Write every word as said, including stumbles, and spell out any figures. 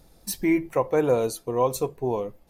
High-speed propellers were also poor.